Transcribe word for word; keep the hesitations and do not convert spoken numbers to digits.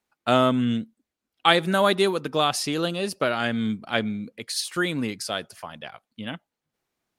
Um, I have no idea what the glass ceiling is, but I'm I'm extremely excited to find out, you know?